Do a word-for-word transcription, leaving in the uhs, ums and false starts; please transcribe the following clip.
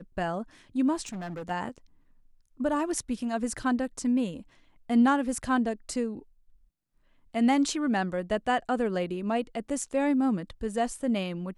Belle. You must remember that. But I was speaking of his conduct to me, and not of his conduct to—" And then she remembered that that other lady might at this very moment possess the name which